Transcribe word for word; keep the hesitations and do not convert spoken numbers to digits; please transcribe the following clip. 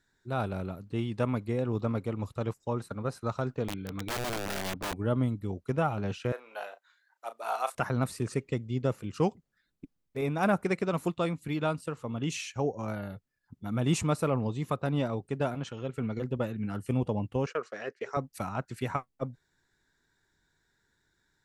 لا لا لا، دي ده مجال وده مجال مختلف خالص. انا بس دخلت المجال البروجرامينج وكده علشان ابقى افتح لنفسي سكة جديدة في الشغل. لان انا كده كده انا فول تايم فريلانسر، فماليش هو آه، ماليش مثلا وظيفة تانية او كده. انا شغال في المجال ده بقى من ألفين وتمنتاشر، فقعدت في حب فقعدت فيه حب